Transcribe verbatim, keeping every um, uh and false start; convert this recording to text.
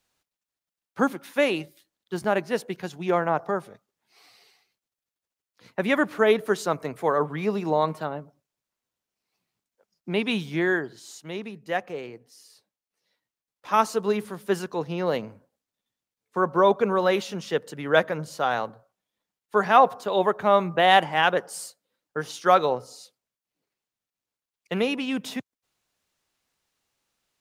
Perfect faith does not exist because we are not perfect. Have you ever prayed for something for a really long time? Maybe years, maybe decades, possibly for physical healing, for a broken relationship to be reconciled, for help to overcome bad habits or struggles. And maybe you too